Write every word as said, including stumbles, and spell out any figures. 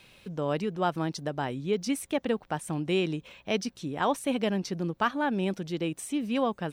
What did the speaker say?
Dório, do Avante da Bahia, disse que a preocupação dele é de que, ao ser garantido no parlamento o direito civil ao casamento,